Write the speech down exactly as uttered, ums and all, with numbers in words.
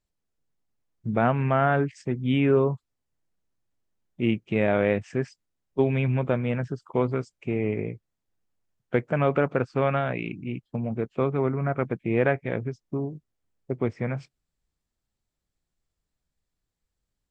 va mal seguido y que a veces tú mismo también haces cosas que afectan a otra persona y, y como que todo se vuelve una repetidera que a veces tú te cuestionas